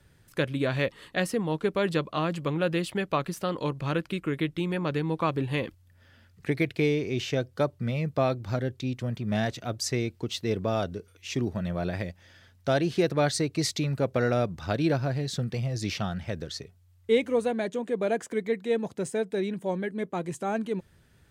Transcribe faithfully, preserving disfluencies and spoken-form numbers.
कर लिया है। ऐसे मौके पर जब आज बांग्लादेश में पाकिस्तान और भारत की क्रिकेट टीमें मद्दे मुकाबिल हैं। क्रिकेट के एशिया कप में Pak Bharat T twenty match अब से कुछ देर बाद शुरू होने वाला है। तारीखी एतबार से किस टीम का पलड़ा भारी रहा है, सुनते हैं ज़ीशान हैदर से। एक रोज़ा मैचों के बरक्स क्रिकेट के मुख्तसर तरीन फॉर्मेट में पाकिस्तान के